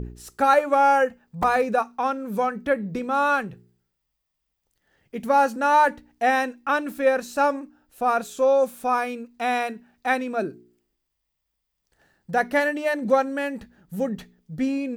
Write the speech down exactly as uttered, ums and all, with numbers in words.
skyward by the unwanted demand. It was not an unfair sum for so fine an animal. The Canadian government would be